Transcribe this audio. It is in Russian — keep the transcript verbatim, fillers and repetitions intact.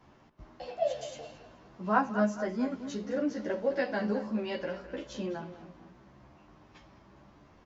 ВАЗ двадцать один четырнадцать работает на двух метрах. Причина.